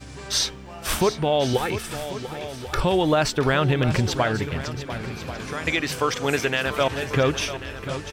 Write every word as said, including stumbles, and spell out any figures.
football life coalesced around him and conspired against him. Trying to get his first win as an N F L head coach.